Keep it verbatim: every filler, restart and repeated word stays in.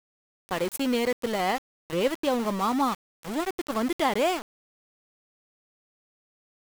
கடைசி நேரத்துல ரேவதி அவங்க மாமா கல்யாணத்துக்கு வந்துட்டாரே.